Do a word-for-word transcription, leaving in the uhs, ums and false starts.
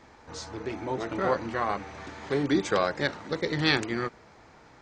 It's the big, most like important that. job. Clean beach rock. Yeah, look at your hand, you know.